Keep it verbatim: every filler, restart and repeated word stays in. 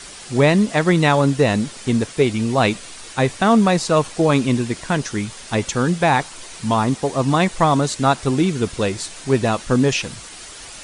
When, every now and then, in the fading light, I found myself going into the country, I turned back, mindful of my promise not to leave the place without permission.